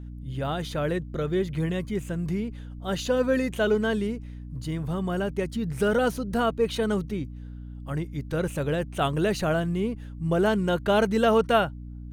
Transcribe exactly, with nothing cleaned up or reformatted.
या शाळेत प्रवेश घेण्याची संधी अशा वेळी चालून आली जेव्हा मला त्याची जरासुद्धा अपेक्षा नव्हती आणि इतर सगळ्या चांगल्या शाळांनी मला नकार दिला होता.